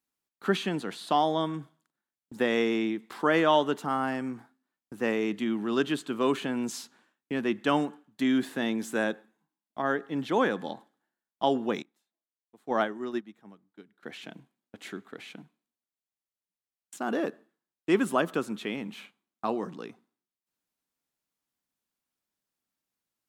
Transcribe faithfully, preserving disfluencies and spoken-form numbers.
Christians are solemn, they pray all the time, they do religious devotions, you know, they don't do things that are enjoyable. I'll wait before I really become a good Christian, a true Christian. That's not it. David's life doesn't change outwardly.